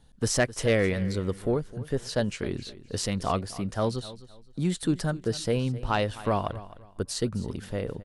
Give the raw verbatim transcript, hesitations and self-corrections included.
The sectarians of the fourth and fifth centuries, as Saint Augustine tells us, used to attempt the same pious fraud, but signally failed.